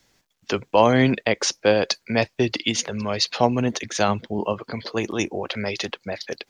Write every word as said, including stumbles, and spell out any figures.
The BoneXpert method is the most prominent example of a completely automated method.